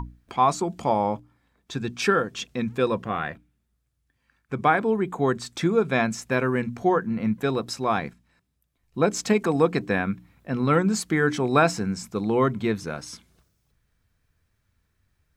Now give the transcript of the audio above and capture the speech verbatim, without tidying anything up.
Apostle Paul to the church in Philippi. The Bible records two events that are important in Philip's life. Let's take a look at them and learn the spiritual lessons the Lord gives us.